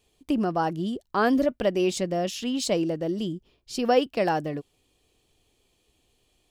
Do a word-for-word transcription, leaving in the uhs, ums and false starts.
ಅಂತಿಮವಾಗಿ ಆಂಧ್ರಪ್ರದೇಶದ ಶ್ರೀಶೈಲದಲ್ಲಿ ಶಿವೈಕ್ಯಳಾದಳು.